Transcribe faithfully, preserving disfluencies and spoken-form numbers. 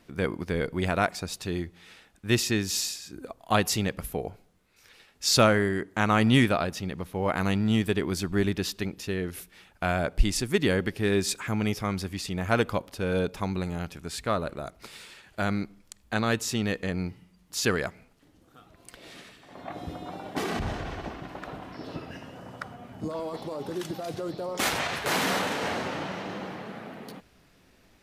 that, that we had access to, this is, I'd seen it before. So, and I knew that I'd seen it before, and I knew that it was a really distinctive uh, piece of video, because how many times have you seen a helicopter tumbling out of the sky like that? Um, and I'd seen it in Syria.